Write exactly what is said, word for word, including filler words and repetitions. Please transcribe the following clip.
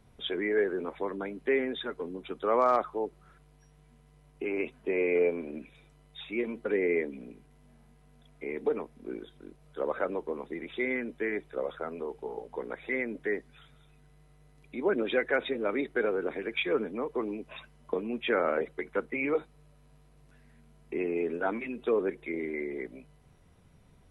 Se vive de una forma intensa, con mucho trabajo, este, siempre, eh, bueno, pues, trabajando con los dirigentes, trabajando con, con la gente, y bueno, ya casi en la víspera de las elecciones, ¿no? Con, con mucha expectativa. Eh, lamento de que